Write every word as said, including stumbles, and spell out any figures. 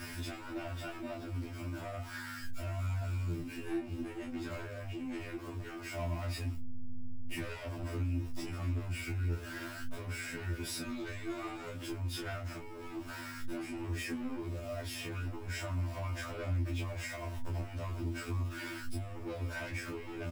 车，如果开车